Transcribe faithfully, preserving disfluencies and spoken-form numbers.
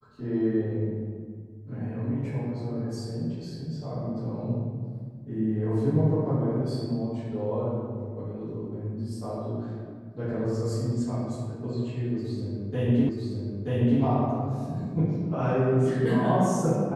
porque é realmente é uma coisa recente, assim, sabe? Então, e eu vi uma propaganda, assim, no outdoor, uma propaganda do governo do estado, daquelas assim, sabe, super positivas, dizendo, tem que, dizendo, tem que mata. Aí eu assim, nossa.